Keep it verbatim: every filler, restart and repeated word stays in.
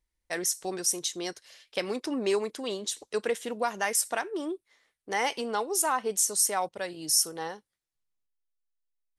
quero expor meu sentimento, que é muito meu, muito íntimo, eu prefiro guardar isso pra mim, né? E não usar a rede social pra isso, né?